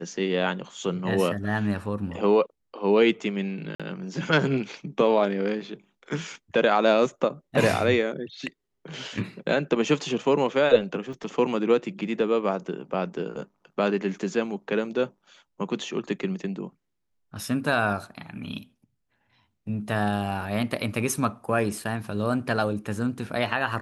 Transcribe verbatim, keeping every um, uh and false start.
أساسية يعني، خصوصا إن يا هو سلام يا فورمة. هو هوايتي من من زمان. طبعا يا باشا. اتريق عليا يا اسطى، اتريق عليا ماشي. لا انت ما شفتش الفورمه فعلا، انت لو شفت الفورمه دلوقتي الجديده بقى بعد بعد بعد الالتزام والكلام ده، ما كنتش قلت الكلمتين دول. اصل انت يعني انت يعني انت انت جسمك كويس فاهم، فلو انت لو التزمت في اي حاجة